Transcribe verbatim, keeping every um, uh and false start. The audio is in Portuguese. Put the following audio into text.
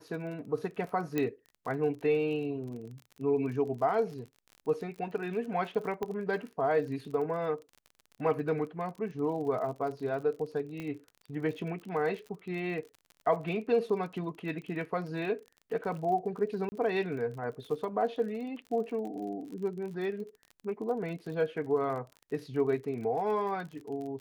você não, você quer fazer, mas não tem no, no jogo base, você encontra ali nos mods que a própria comunidade faz. E isso dá uma, uma vida muito maior pro jogo. A rapaziada consegue se divertir muito mais porque alguém pensou naquilo que ele queria fazer e acabou concretizando pra ele, né? Aí a pessoa só baixa ali e curte o, o joguinho dele tranquilamente. Você já chegou a... Esse jogo aí tem mod? Ou